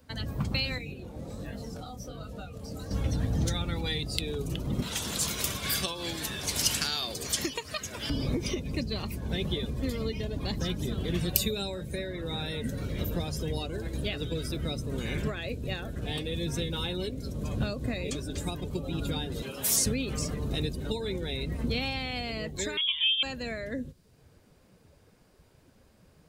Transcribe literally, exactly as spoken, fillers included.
On a ferry, which is also a boat. We're on our way to Koh Tao. Okay, good job. Thank you. You're really good at that. Thank you. It is a two-hour ferry ride across the water, yeah. as opposed to across the land. Right, yeah. And it is an island. Okay. It is a tropical beach island. Sweet. And it's pouring rain. Yeah, tropical weather.